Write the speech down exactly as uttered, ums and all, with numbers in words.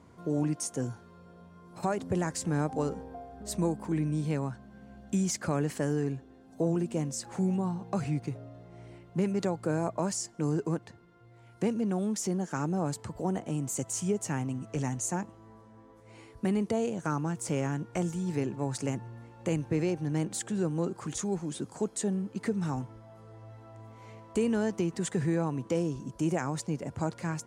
roligt sted. Højt belagt smørbrød, små kolonihaver, iskolde fadøl, roligans, humor og hygge. Hvem vil dog gøre os noget ondt? Hvem vil nogensinde ramme os på grund af en satiretegning eller en sang? Men en dag rammer terroren alligevel vores land, da en bevæbnet mand skyder mod Kulturhuset Krudttønden i København. Det er noget af det, du skal høre om i dag i dette afsnit af podcast